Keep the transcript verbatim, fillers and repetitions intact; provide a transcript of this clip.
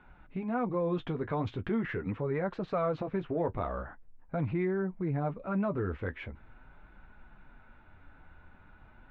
He now goes to the Constitution for the exercise of his war power, and here we have another fiction.